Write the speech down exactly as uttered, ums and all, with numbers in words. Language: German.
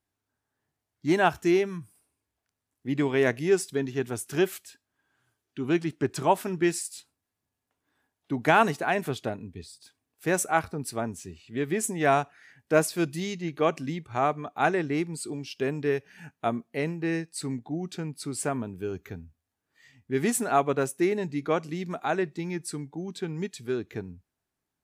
Je nachdem, wie du reagierst, wenn dich etwas trifft, du wirklich betroffen bist, du gar nicht einverstanden bist. Vers achtundzwanzig. Wir wissen ja, dass für die, die Gott lieb haben, alle Lebensumstände am Ende zum Guten zusammenwirken. Wir wissen aber, dass denen, die Gott lieben, alle Dinge zum Guten mitwirken.